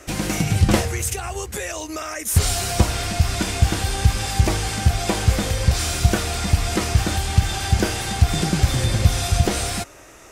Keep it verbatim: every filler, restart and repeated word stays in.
Every scar will build my throne.